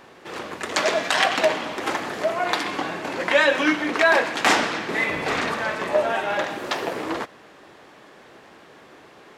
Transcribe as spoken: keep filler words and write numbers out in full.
Again, loop again.